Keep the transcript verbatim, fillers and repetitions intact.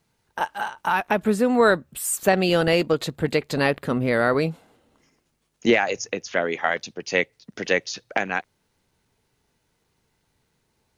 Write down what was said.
I, I presume we're semi-unable to predict an outcome here, are we? Yeah, it's it's very hard to predict, predict and